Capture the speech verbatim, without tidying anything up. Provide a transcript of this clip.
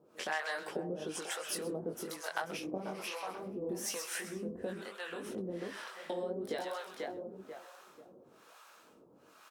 kleine komische Situation, man wird so diese Anspannung so ein bisschen fühlen können in der Luft. Und ja, ja.